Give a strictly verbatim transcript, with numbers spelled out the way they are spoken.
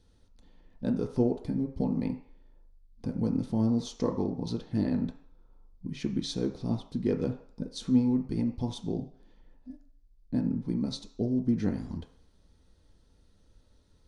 And the thought came upon me that when the final struggle was at hand, we should be so clasped together that swimming would be impossible, and we must all be drowned.